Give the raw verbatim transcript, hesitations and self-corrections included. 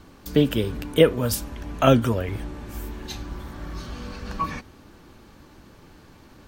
Speaking, it was ugly.